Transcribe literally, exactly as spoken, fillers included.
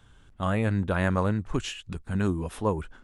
I and Diamelin pushed the canoe afloat,